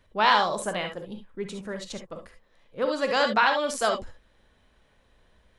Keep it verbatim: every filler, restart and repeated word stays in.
Well, said Anthony, reaching for his checkbook, it was a good bottle of soap.